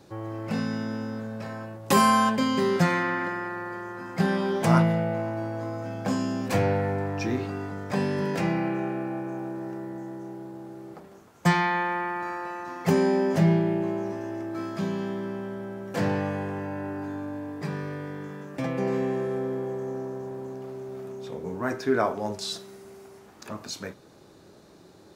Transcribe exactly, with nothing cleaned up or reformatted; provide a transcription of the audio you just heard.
Right through that once. Hope it's me.